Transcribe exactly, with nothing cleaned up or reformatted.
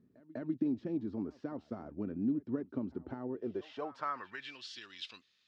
Everything changes on the South Side when a new threat comes to power in the Showtime original series from